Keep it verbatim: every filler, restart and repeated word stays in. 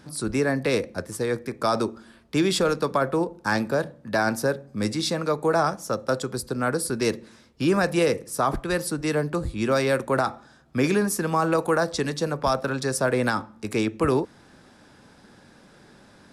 సుధీర్ అంటే అతిశయోక్తి కాదు. టీవీ షోలతో పాటు యాంకర్, డాన్సర్, మెజిషియన్గా కూడా సత్తా చూపిస్తున్నాడు సుధీర్. ఈ మధ్యే సాఫ్ట్వేర్ సుధీర్ అంటూ హీరో అయ్యాడు కూడా. మిగిలిన సినిమాల్లో కూడా చిన్న చిన్న పాత్రలు చేశాడు ఈయన. ఇక ఇప్పుడు